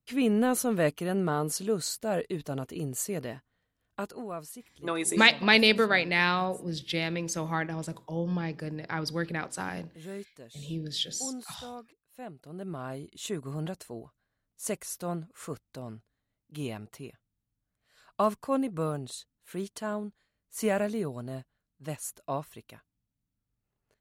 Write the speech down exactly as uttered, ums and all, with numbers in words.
Kvinna som väcker en mans lustar utan att inse det. Att oavsiktligt... No, my, my neighbor right now was jamming so hard and I was like, oh my goodness. I was working outside. Reuters. And he was just... Onsdag femtonde maj tjugohundratvå. sexton sjutton G M T. Av Connie Burns, Freetown, Sierra Leone, Västafrika.